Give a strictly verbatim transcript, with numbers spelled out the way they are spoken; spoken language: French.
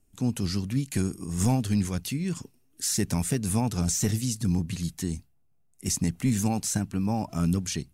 compte aujourd'hui que vendre une voiture, c'est en fait vendre un service de mobilité. Et ce n'est plus vendre simplement un objet.